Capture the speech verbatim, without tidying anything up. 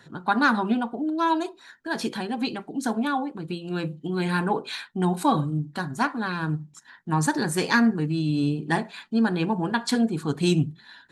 quán nào hầu như nó cũng ngon ấy, tức là chị thấy là vị nó cũng giống nhau ấy, bởi vì người người Hà Nội nấu phở cảm giác là nó rất là dễ ăn, bởi vì đấy, nhưng mà nếu mà muốn đặc trưng thì phở Thìn.